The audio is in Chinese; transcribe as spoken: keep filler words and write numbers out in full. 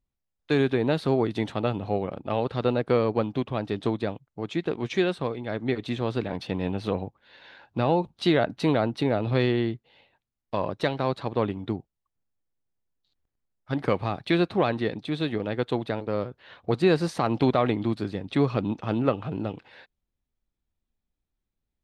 对对对，那时候我已经穿得很厚了，然后它的那个温度突然间骤降，我记得我去的时候应该没有记错是两千年的时候，然后既然竟然竟然会呃降到差不多零度，很可怕，就是突然间就是有那个骤降的，我记得是三度到零度之间，就很很冷很冷。